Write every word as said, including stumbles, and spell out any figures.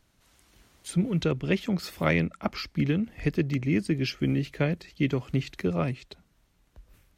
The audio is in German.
Zum unterbrechungsfreien Abspielen hätte die Lesegeschwindigkeit jedoch nicht gereicht.